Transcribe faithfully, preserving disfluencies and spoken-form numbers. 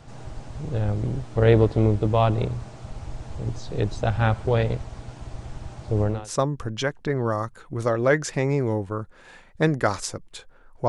um, we're able to move the body. It's, it's the halfway. So we're not... Some projecting rock with our legs hanging over and gossiped